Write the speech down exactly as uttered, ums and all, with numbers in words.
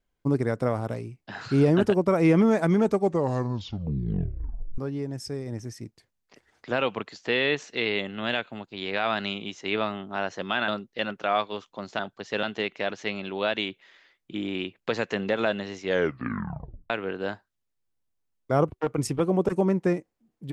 uno quería trabajar ahí. Y a mí me tocó, tra- y a mí, me- a mí me tocó trabajar en ese mundo allí en ese, en ese sitio. Claro, porque ustedes eh, no era como que llegaban y, y se iban a la semana, ¿no? Eran trabajos constantes, pues era antes de quedarse en el lugar y, y pues atender las necesidades, del lugar, ¿verdad? Claro, pero al principio, como te comenté, yo